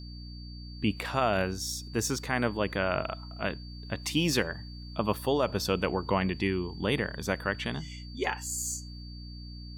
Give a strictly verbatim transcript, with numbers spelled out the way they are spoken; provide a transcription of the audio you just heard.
because this is kind of like a, a a teaser of a full episode that we're going to do later. Is that correct, Shannon? Yes.